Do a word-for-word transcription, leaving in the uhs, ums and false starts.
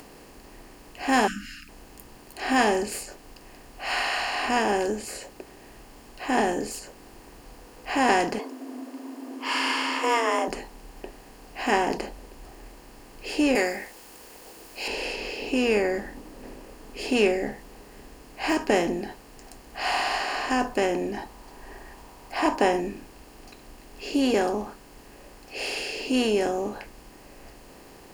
have, has, has, has, had, had, had, here, here, here, happen, happen, happen, heal, heal,